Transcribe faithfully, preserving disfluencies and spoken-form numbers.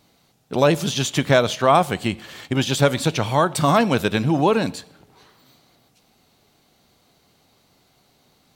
Life was just too catastrophic. He, he was just having such a hard time with it, and who wouldn't?